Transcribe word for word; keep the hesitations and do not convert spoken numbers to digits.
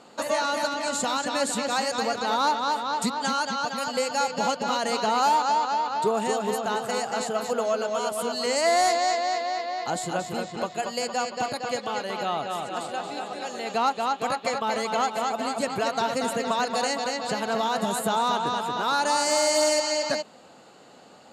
आज़म की शान में शिकायत, वरना जितना पकड़ लेगा बहुत मारेगा। जो है गुस्ताखे अशरफुल उलमा सुन ले, अशरफी पकड़ लेगा पटक के मारेगा, अशरफी पकड़ लेगा पटक के मारेगा। अब लीजिए बिला ताखीर इस्तेमाल करें शाहनवाज हसन। नारे